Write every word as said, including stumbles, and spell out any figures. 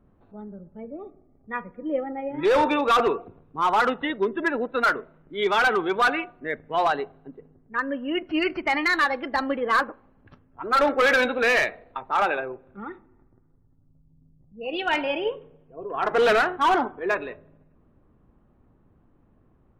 వంద రూపాయలే నా దగ్గర లేవన్నాయా? లేవు గివు కాదు, మా వాడు వచ్చి గొంతు మీద కూర్చున్నాడు. ఈ వాడ నువ్వు ఇవ్వాలి, నేను పోవాలి అంతే. నన్ను ఈడ్చి ఈడ్చి తనినా నా దగ్గర దమ్మిడి రాదు. అన్నడం కోయడం ఎందుకులే, ఆ తాళాలు లేవు. ఏరి వాళ్ళేరి? ఎవరు ఆడపిల్లనా? అవును, వెళ్ళారులే.